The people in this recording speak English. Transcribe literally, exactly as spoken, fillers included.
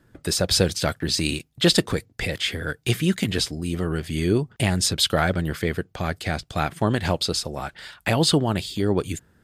This episode's Doctor Z. Just a quick pitch here. If you can just leave a review and subscribe on your favorite podcast platform, it helps us a lot. I also want to hear what you